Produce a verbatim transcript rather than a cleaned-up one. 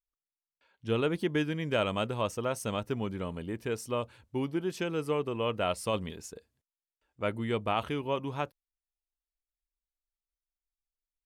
جالبه که بدونین درآمد حاصل از سمت مدیر عاملی تسلا به حدود چهل هزار دلار در سال میرسه و گویا برخی اوقات او حتی